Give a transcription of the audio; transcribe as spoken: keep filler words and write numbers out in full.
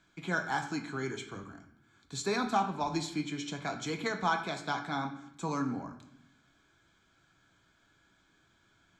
J-Care Athlete Creators Program. To stay on top of all these features, check out j care podcast dot com to learn more.